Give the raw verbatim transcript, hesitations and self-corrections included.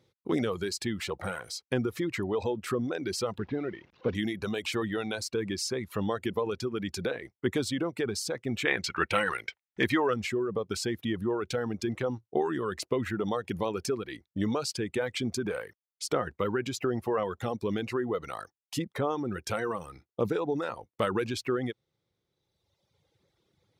We know this too shall pass, and the future will hold tremendous opportunity. But you need to make sure your nest egg is safe from market volatility today, because you don't get a second chance at retirement. If you're unsure about the safety of your retirement income or your exposure to market volatility, you must take action today. Start by registering for our complimentary webinar, Keep Calm and Retire On. Available now by registering at